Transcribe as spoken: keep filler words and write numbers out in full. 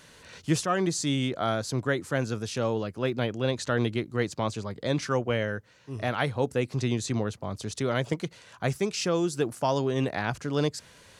You're starting to see uh, some great friends of the show, like Late Night Linux, starting to get great sponsors like Entroware, mm-hmm. and I hope they continue to see more sponsors too. And I think I think shows that follow in after Linux,